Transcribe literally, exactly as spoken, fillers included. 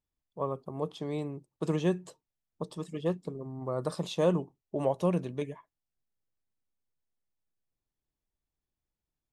ولا كان ماتش مين؟ بتروجيت. ماتش بتروجيت لما دخل شاله ومعترض البجح.